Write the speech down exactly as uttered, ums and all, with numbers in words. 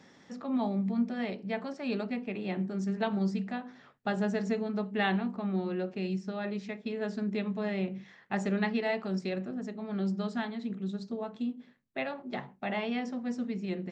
Es como un punto de, ya conseguí lo que quería, entonces la música pasa a ser segundo plano, como lo que hizo Alicia Keys hace un tiempo de hacer una gira de conciertos, hace como unos dos años, incluso estuvo aquí, pero ya, para ella eso fue suficiente.